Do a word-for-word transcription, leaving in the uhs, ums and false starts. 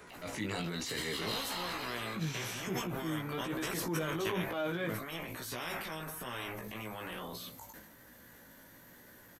afinando el cerebro. No tienes que jurarlo, compadre.